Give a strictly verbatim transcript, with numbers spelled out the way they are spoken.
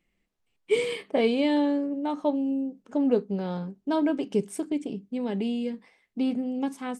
Thấy ờ, nó không không được ờ, nó nó bị kiệt sức ấy chị, nhưng mà đi đi massage